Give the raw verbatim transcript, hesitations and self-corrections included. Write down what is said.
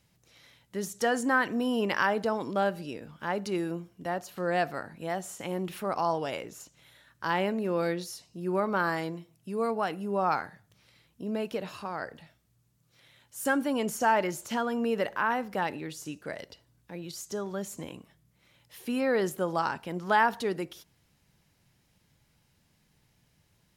This does not mean I don't love you. I do. That's forever. Yes, and for always. I am yours. You are mine. You are what you are. You make it hard. Something inside is telling me that I've got your secret. Are you still listening? Fear is the lock and laughter the key.